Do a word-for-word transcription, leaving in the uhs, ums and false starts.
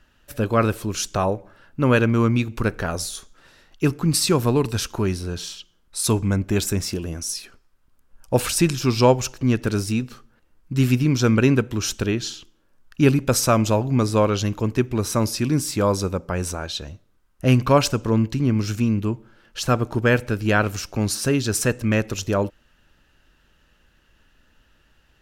da guarda florestal não era meu amigo por acaso. Ele conhecia o valor das coisas, soube manter-se em silêncio. Ofereci-lhes os ovos que tinha trazido, dividimos a merenda pelos três e ali passámos algumas horas em contemplação silenciosa da paisagem. A encosta para onde tínhamos vindo estava coberta de árvores com seis a sete metros de altura.